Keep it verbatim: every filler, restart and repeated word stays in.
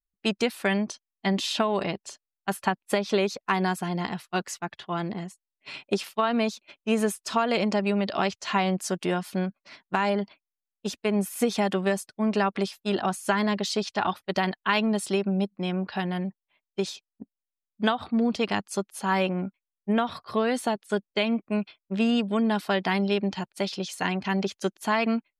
be different and show it, was tatsächlich einer seiner Erfolgsfaktoren ist. Ich freue mich, dieses tolle Interview mit euch teilen zu dürfen, weil ich bin sicher, du wirst unglaublich viel aus seiner Geschichte auch für dein eigenes Leben mitnehmen können, dich noch mutiger zu zeigen, noch größer zu denken, wie wundervoll dein Leben tatsächlich sein kann, dich zu zeigen,